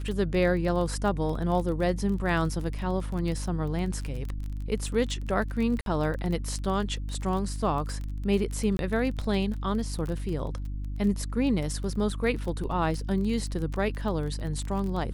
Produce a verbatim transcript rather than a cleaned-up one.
After the bare yellow stubble and all the reds and browns of a California summer landscape, its rich dark green color and its staunch, strong stalks made it seem a very plain, honest sort of field, and its greenness was most grateful to eyes unused to the bright colors and strong light